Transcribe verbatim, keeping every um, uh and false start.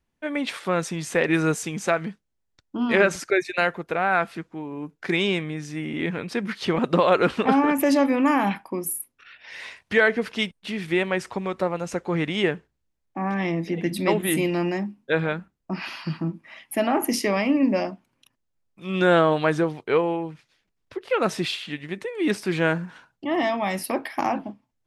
realmente fã, assim, de séries assim, sabe? Eu, Hum. essas coisas de narcotráfico, crimes e... Eu não sei por que eu adoro. Ah, você já viu Narcos? Pior que eu fiquei de ver, mas como eu tava nessa correria, Ah, é vida de não vi. medicina, né? Aham. Você não assistiu ainda? Não, mas eu, eu... Por que eu não assisti? Eu devia ter visto já. É, uai, sua cara.